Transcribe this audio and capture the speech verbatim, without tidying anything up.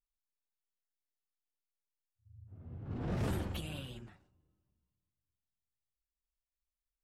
Good game.